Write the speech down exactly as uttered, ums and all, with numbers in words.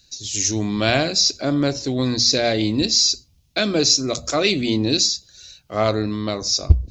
Tjumma-s ama s twensa-ines ama s leqrib-ines ɣer lmersa.